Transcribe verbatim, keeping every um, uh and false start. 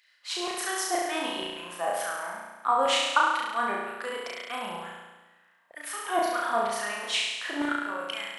She and Scott spent many evenings that summer, although she often wondered what good it did anyone, and sometimes went home deciding that she could not go again.